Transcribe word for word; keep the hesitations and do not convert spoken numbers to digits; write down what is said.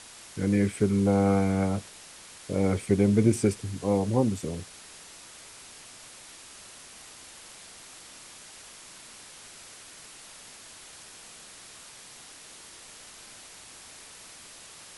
يعني في ال آه، في الامبيدد سيستم، اه مهندس اه.